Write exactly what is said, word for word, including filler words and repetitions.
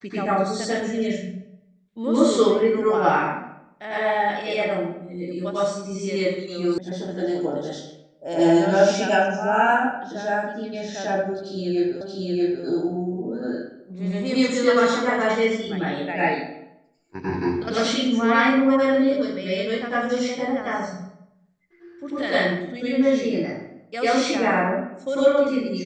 Hospital Hospital do do Santo Santo mesmo. O O meu meu sogro sogro entrou entrou lá, lá, ah, ah, eram, eram, eu eu posso posso dizer dizer que que os deixa-me fazer contas, ah, ah, nós nós chegámos chegámos lá, lá, já já tinha tinha fechado fechado aqui aqui aqui o devíamos ter lá chegado às dez e meia, por aí. Nós saímos lá e não era meia-noite, meia-noite estávamos a chegar a casa. Portanto, tu imagina, eles chegaram, foram atendidos